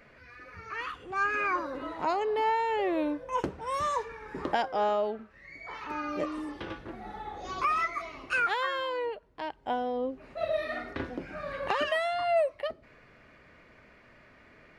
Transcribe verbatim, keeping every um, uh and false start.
No. Oh no. Uh-oh. Oh. Uh-oh.